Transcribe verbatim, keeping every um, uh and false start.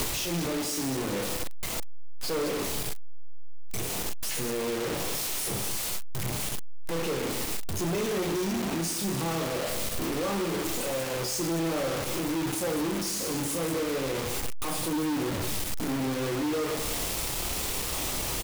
Shouldn't simulate. So, uh, okay, to make it again is to have one uh, seminar every four weeks on Friday afternoon in uh, New York